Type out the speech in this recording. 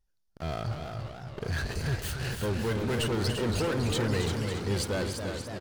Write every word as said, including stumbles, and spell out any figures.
uh, which was important to me, is that